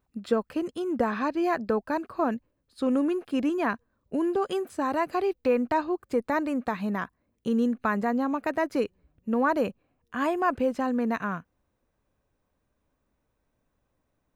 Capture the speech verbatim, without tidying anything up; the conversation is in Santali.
ᱡᱚᱠᱷᱮᱱ ᱤᱧ ᱰᱟᱦᱟᱨ ᱨᱮᱭᱟᱜ ᱫᱳᱠᱟᱱ ᱠᱷᱚᱱ ᱥᱩᱱᱩᱢᱤᱧ ᱠᱤᱨᱤᱧᱟ ᱩᱱᱫᱚ ᱤᱧ ᱥᱟᱨᱟ ᱜᱷᱟᱹᱲᱤ ᱴᱮᱱᱴᱟᱦᱩᱠ ᱪᱮᱛᱟᱱ ᱨᱤᱧ ᱛᱟᱦᱮᱱᱟ ᱾ ᱤᱧᱤᱧ ᱯᱟᱸᱡᱟ ᱧᱟᱢ ᱟᱠᱟᱫᱟ ᱡᱮ ᱱᱚᱶᱟ ᱨᱮ ᱟᱭᱢᱟ ᱵᱷᱮᱡᱟᱞ ᱢᱮᱱᱟᱜᱼᱟ ᱾